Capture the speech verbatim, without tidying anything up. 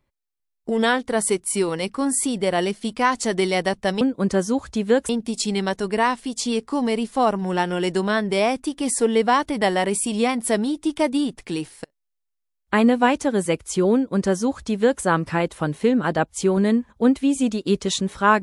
Un'altra sezione considera l'efficacia delle adattamenti untersucht die Wirksamkeit cinematografici e come riformulano le domande etiche sollevate dalla resilienza mitica di Heathcliff. Eine weitere Sektion untersucht die Wirksamkeit von Filmadaptionen und wie sie die ethischen Fragen